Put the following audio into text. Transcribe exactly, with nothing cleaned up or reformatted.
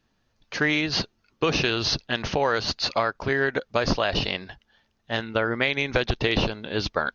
Trees, bushes, and forests are cleared by slashing, and the remaining vegetation is burnt.